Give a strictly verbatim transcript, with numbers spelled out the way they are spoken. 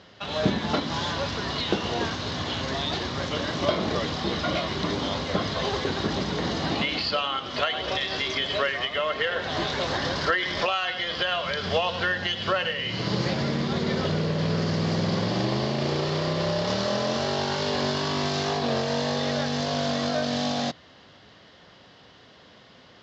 Nissan Titan as he gets ready to go here. Green flag is out as Walter gets ready.